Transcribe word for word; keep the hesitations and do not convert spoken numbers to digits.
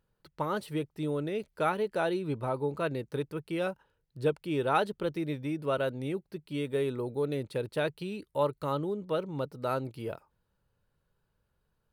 पाँच व्यक्तियों ने कार्यकारी विभागों का नेतृत्व किया, जबकि राजप्रतिनिधि द्वारा नियुक्त किए गए लोगों ने चर्चा की और कानून पर मतदान किया।